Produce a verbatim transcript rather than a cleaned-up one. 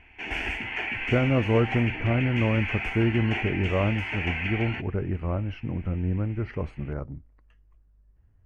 Ferner sollten keine neuen Verträge mit der iranischen Regierung oder iranischen Unternehmen geschlossen werden.